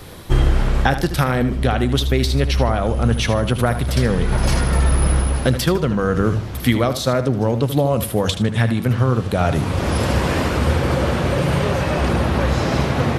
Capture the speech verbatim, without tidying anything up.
At the time, Gotti was facing a trial on a charge of racketeering. Until the murder, few outside the world of law enforcement had even heard of Gotti.